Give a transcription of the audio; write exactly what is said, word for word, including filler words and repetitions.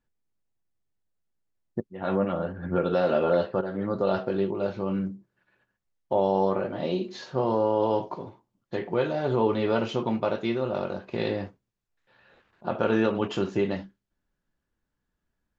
Ya, bueno, es verdad, la verdad es que ahora mismo todas las películas son o remakes o co- secuelas o universo compartido. La verdad es que ha perdido mucho el cine.